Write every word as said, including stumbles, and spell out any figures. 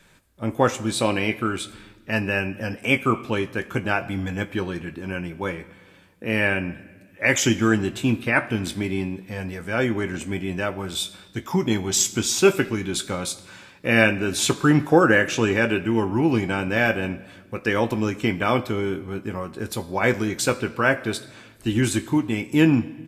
unquestionably saw anchors, and then an anchor plate that could not be manipulated in any way. And actually during the team captains meeting and the evaluators meeting, that was, the Kootenai was specifically discussed, and the Supreme Court actually had to do a ruling on that. And what they ultimately came down to, you know, it's a widely accepted practice to use the Kootenai in